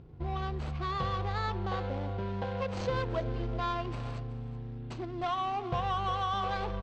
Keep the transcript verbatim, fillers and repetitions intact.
Once had a mother, it sure would be nice to know more.